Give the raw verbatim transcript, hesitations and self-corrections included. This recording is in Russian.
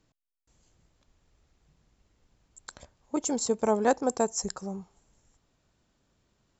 учимся управлять мотоциклом